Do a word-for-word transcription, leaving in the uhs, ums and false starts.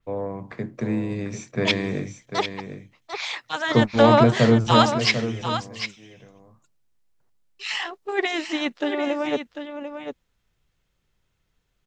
Oh, qué triste. O sea, ya Como todo, aplastar un todo cenicero. pobrecito, yo me lo imagino.